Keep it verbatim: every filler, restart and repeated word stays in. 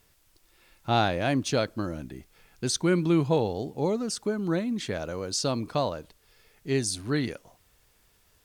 Hi, I'm Chuck Marundi. The Sequim Blue Hole, or the Sequim Rain Shadow as some call it, is real.